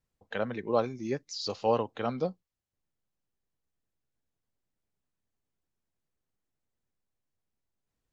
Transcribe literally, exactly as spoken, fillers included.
والكلام اللي بيقولوا عليه ديت الزفاره والكلام ده.